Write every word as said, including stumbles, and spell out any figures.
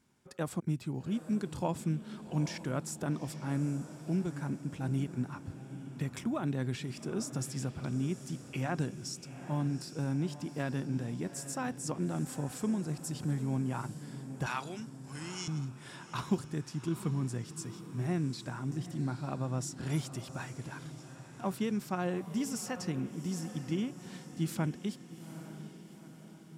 Er von Meteoriten getroffen und stürzt dann auf einen unbekannten Planeten ab. Der Clou an der Geschichte ist, dass dieser Planet die Erde ist. Und äh, nicht die Erde in der Jetztzeit, sondern vor fünfundsechzig Millionen Jahren. Darum hui, auch der Titel fünfundsechzig. Mensch, da haben sich die Macher aber was richtig beigedacht. Auf jeden Fall, dieses Setting, diese Idee, die fand ich